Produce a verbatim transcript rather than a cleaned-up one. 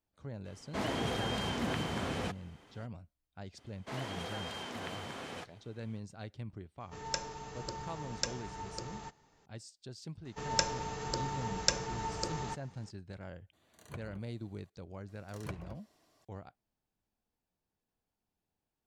Korean lesson in German. I explain things in German. Okay. So that means I can prefer. But the problem is always listening. I just simply can't even simple sentences that are that are made with the words that I already know, or